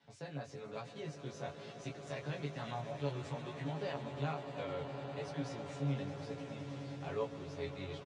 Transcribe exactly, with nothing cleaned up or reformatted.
En scène, la scénographie, est-ce que ça, c'est, ça a quand même été un inventeur de forme documentaire. Donc là, euh, est-ce que c'est au fond, il a une conception alors que ça a été